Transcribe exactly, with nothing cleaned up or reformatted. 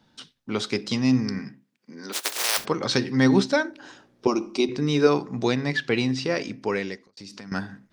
Los que tienen los Apple, o sea, me gustan porque he tenido buena experiencia y por el ecosistema.